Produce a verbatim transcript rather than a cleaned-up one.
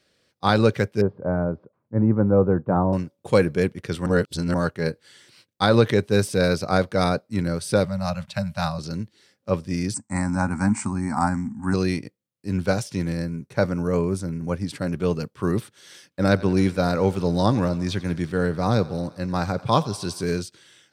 I look at this as, and even though they're down quite a bit because we're in the market, I look at this as I've got, you know, seven out of ten thousand of these, and that eventually I'm really investing in Kevin Rose and what he's trying to build at Proof. And I believe that over the long run, these are going to be very valuable. And my hypothesis is